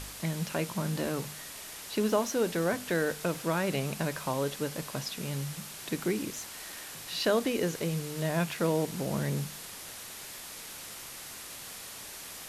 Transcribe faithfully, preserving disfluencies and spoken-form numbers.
and Taekwondo. She was also a director of riding at a college with equestrian degrees. Shelby is a natural-born